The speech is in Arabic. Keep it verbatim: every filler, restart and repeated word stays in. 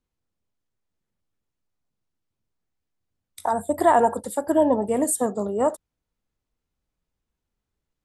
على فكرة أنا كنت فاكرة إن مجال الصيدليات